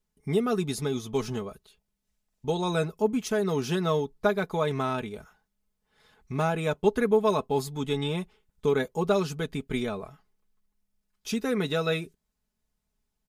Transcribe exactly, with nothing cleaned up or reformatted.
Nemali by sme ju zbožňovať. Bola len obyčajnou ženou, tak ako aj Mária. Mária potrebovala povzbudenie, ktoré od Alžbety prijala. Čítajme ďalej